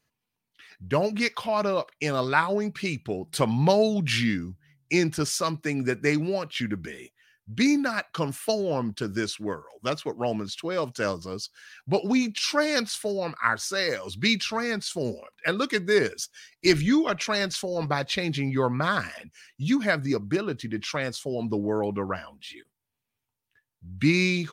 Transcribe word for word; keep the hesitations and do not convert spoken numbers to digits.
Don't get caught up in allowing people to mold you into something that they want you to be. Be not conformed to this world. That's what Romans twelve tells us. But we transform ourselves. Be transformed. And look at this. If you are transformed by changing your mind, you have the ability to transform the world around you. Be